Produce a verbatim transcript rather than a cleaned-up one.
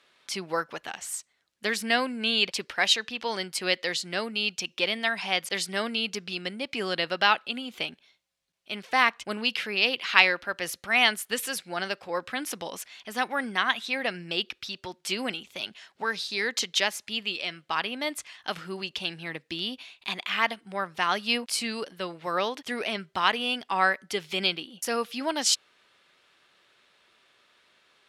to work with us. There's no need to pressure people into it. There's no need to get in their heads. There's no need to be manipulative about anything. In fact, when we create higher purpose brands, this is one of the core principles, is that we're not here to make people do anything. We're here to just be the embodiment of who we came here to be and add more value to the world through embodying our divinity. So if you want to